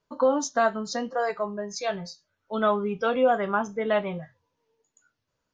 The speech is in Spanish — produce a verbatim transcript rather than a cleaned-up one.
Consta de un centro de convenciones, un auditorio además de la arena.